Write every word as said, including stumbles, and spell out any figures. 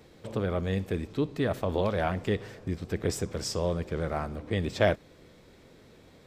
veramente di tutti, a favore anche di tutte queste persone che verranno. Quindi certo.